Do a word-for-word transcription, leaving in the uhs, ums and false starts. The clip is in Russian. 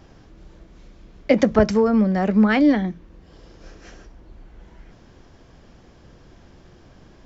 Это, по-твоему, нормально?